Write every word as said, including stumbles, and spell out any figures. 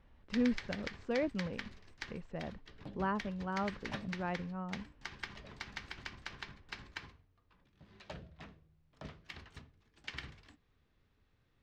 "Do so, certainly," they said, laughing loudly and riding on.